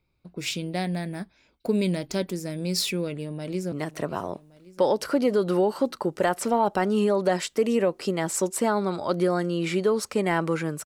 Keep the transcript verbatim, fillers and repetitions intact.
kushindana na kumi na tatu za Misri waliomaliza. Natrvalo. Po odchode do dôchodku pracovala pani Hilda štyri roky na sociálnom oddelení židovskej náboženskej